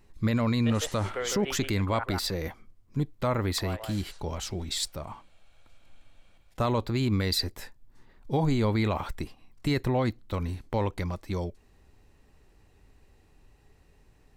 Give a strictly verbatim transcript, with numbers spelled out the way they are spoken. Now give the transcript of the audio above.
Menon innosta suksikin vapisee, nyt tarvisee kiihkoa suistaa. Talot viimeiset, ohi jo vilahti, tiet loittoni polkemat joukko.